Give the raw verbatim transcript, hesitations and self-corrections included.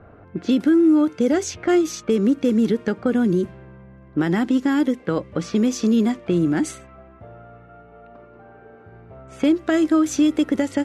自分を照らし返して見てみるところに学びがあるとお示しになっています。先輩が教えてくださっ